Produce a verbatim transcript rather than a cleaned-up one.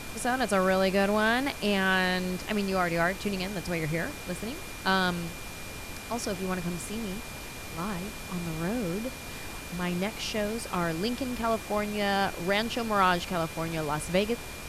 episode. It's a really good one. And, I mean, you already are tuning in. That's why you're here, listening. Um, also, if you want to come see me live on the road, my next shows are Lincoln, California, Rancho Mirage, California, Las Vegas,